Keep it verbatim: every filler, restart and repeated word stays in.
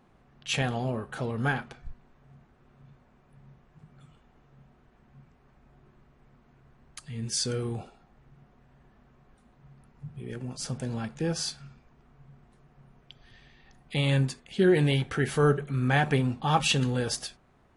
channel or color map. And so maybe I want something like this. And here in the preferred mapping option list,